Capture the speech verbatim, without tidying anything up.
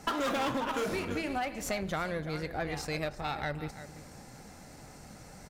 we, we like the same genre of music, obviously, hip-hop, R and B.